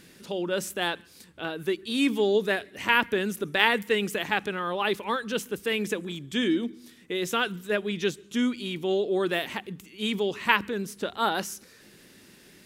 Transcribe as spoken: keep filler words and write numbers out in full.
told us that uh, the evil that happens, the bad things that happen in our life aren't just the things that we do. It's not that we just do evil or that ha- evil happens to us.